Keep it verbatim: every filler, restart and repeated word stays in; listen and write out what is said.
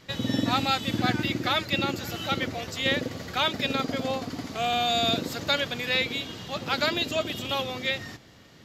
आम आदमी पार्टी काम के नाम से सत्ता में पहुंची है, काम के नाम पे वो आ, सत्ता में बनी रहेगी और आगामी जो भी चुनाव होंगे